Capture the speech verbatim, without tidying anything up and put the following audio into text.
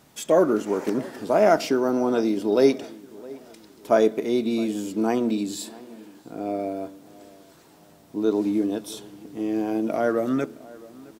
starter's working, because I actually run one of these late type eighties, nineties uh, little units, and I run the